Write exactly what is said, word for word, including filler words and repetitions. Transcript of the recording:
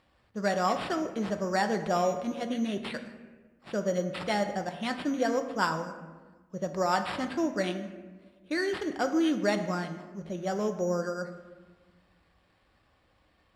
The red also is of a rather dull and heavy nature, so that instead of a handsome yellow flower with a broad central ring, here is an ugly red one with a yellow border.